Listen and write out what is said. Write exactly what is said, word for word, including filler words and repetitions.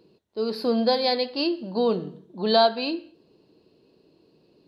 तो सुंदर यानी कि गुण, गुलाबी